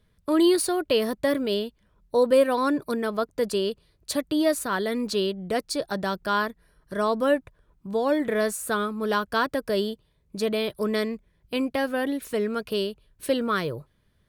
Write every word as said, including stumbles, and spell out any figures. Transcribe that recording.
उणिवीह सौ टेहतरि में, ओबेरॉन उन वक़्ति जे छटीह सालनि जे डच अदाकारु रॉबर्ट वॉलडरज़ सां मुलाक़ात कई जॾहिं उन्हनि इंटरवल फिल्म खे फ़िल्मायो।